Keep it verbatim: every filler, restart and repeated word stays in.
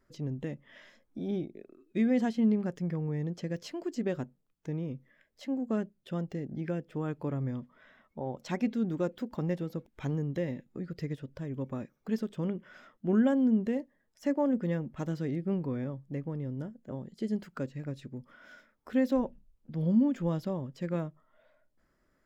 지는데 이 의외의 사실님 같은 경우에는 제가 친구 집에 갔더니 친구가 저한테 네가 좋아할 거라며 어, 자기도 누가 툭 건네줘서 봤는데 어, 이거 되게 좋다 읽어봐. 그래서 저는 몰랐는데 세 권을 그냥 받아서 읽은 거예요. 네 권이었나? 어, 시즌이까지 해가지고. 그래서 너무 좋아서 제가